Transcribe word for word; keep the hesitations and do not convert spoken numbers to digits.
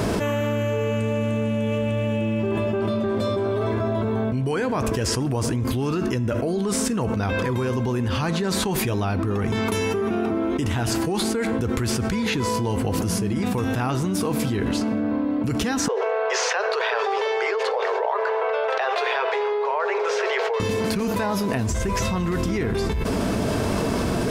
Boyabat Castle was included in the oldest synop map available in Hagia Sophia Library. It has fostered the precipitous slope of the city for thousands of years. The castle is said to have been built on a rock and to have been guarding the city for two thousand six hundred years.